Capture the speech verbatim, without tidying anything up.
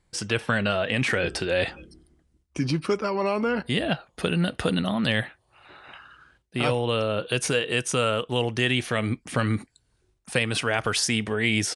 It's a different uh, intro today. Did you put that one on there? Yeah, putting it putting it on there. The uh, old uh, it's a it's a little ditty from from famous rapper C Breeze.